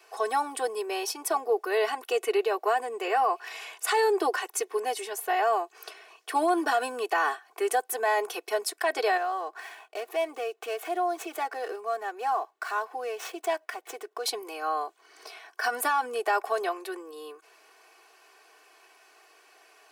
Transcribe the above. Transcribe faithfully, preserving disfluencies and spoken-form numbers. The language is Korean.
권영조님의 신청곡을 함께 들으려고 하는데요. 사연도 같이 보내주셨어요. 좋은 밤입니다. 늦었지만 개편 축하드려요. 에프엠 데이트의 새로운 시작을 응원하며 가호의 시작 같이 듣고 싶네요. 감사합니다, 권영조님.